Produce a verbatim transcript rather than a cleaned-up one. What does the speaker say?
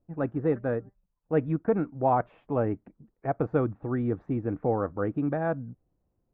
Like you say, the like you couldn't watch like episode three of season four of Breaking Bad